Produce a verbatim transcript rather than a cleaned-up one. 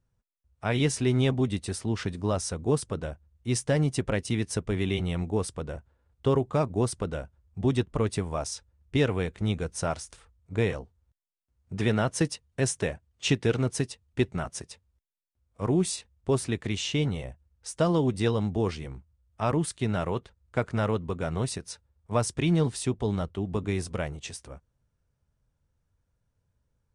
А если не будете слушать гласа Господа и станете противиться повелениям Господа, то рука Господа будет против вас. Первая книга Царств, ГЛ. двенадцать, СТ, четырнадцать, пятнадцать. Русь после крещения стала уделом Божьим, а русский народ, как народ-богоносец, воспринял всю полноту богоизбранничества.